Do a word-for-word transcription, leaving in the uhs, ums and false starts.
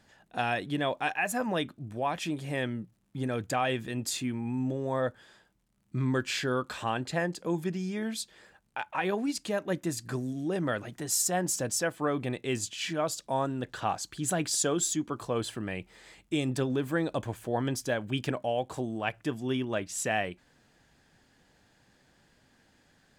Uh, you know, as I'm like watching him, you know, dive into more mature content over the years, I, I always get like this glimmer, like this sense that Seth Rogen is just on the cusp. He's like so super close for me in delivering a performance that we can all collectively like say,